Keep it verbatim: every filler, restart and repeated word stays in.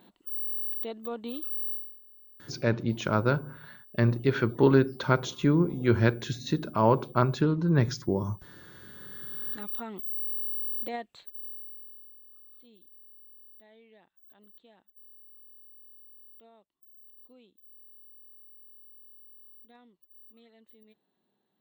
dead body at each other, and if a bullet touched you, you had to sit out until the next war. Napang, death, sea, diarrhea, kankia, dog, kui, dump, male and female.